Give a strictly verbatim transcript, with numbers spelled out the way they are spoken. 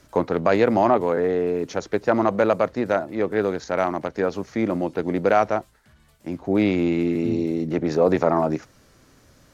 contro il Bayern Monaco, e ci aspettiamo una bella partita. Io credo che sarà una partita sul filo, molto equilibrata, in cui gli episodi faranno la differenza.